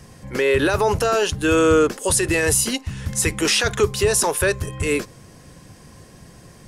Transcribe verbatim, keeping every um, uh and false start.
Mais l'avantage de procéder ainsi, c'est que chaque pièce en fait est